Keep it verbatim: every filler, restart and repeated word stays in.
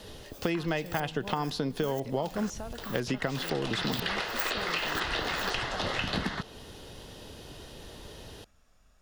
Please make Pastor Thompson feel welcome as he comes forward this morning.